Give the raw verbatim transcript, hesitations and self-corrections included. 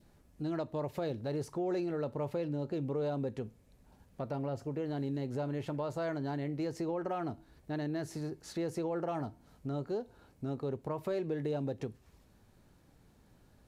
നിങ്ങളുടെ profile, that ഈ സ്കൂളിങ്ങിലുള്ള profile നിങ്ങൾക്ക് ഇമ്പ്രൂവ് ചെയ്യാൻ പറ്റും. പത്താം ക്ലാസ് കുട്ടികൾ ഞാൻ ഇന്ന എക്സാമിനേഷൻ പാസ്സായാണ്, ഞാൻ എൻ ടി എസ് സി ഹോൾഡറാണ്, ഞാൻ N S C S C ഹോൾഡറാണ്. നിങ്ങൾക്ക് നിങ്ങൾക്ക് ഒരു പ്രൊഫൈൽ ബിൽഡ് ചെയ്യാൻ പറ്റും.